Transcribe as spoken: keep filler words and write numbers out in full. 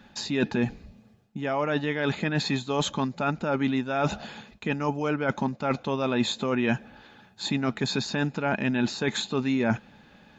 siete. Y ahora llega el Génesis dos con tanta habilidad que no vuelve a contar toda la historia, sino que se centra en el sexto día,